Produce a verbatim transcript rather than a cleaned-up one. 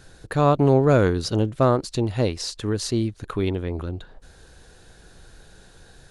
The cardinal rose and advanced in haste to receive the Queen of England.